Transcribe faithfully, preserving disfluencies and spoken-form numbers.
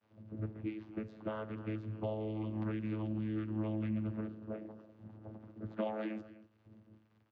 The piece that started this whole radio weird rolling in the first place. The story